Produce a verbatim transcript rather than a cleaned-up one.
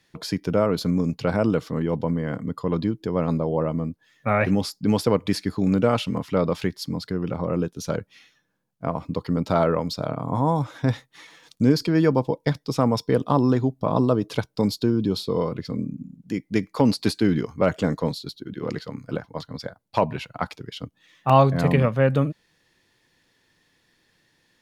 och sitter där och är så muntra heller för att jobba med, med Call of Duty varenda år. Men det måste, det måste ha varit diskussioner där som har flödat fritt, så man skulle vilja höra lite så här, ja, dokumentärer om så här, jaha, nu ska vi jobba på ett och samma spel allihopa, alla vi tretton studios och liksom, det, det är konstig studio, verkligen konstig studio liksom, eller vad ska man säga, publisher, Activision. Ja, tycker um, jag, för de